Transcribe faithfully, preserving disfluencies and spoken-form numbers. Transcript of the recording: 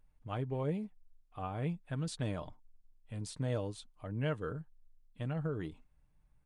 My boy, I am a snail, and snails are never in a hurry.